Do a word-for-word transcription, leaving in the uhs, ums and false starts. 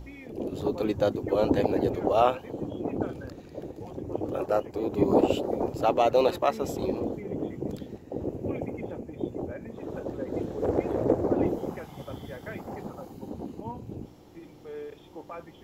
Os outros ali tá adubando, terminando de adubar. Plantar tudo hoje. Sabadão nós passa assim, ó.